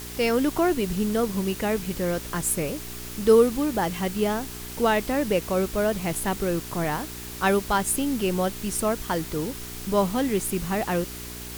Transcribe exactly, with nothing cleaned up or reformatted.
তেওঁলোকৰ বিভিন্ন ভূমিকাৰ ভিতৰত আছে দৌৰবোৰ বাধা দিয়া, কোৱাৰ্টাৰবেকৰ ওপৰত হেঁচা প্ৰয়োগ কৰা আৰু পাছিং গেমত পিছৰ ফালটো, বহল ৰিচিভাৰ আৰু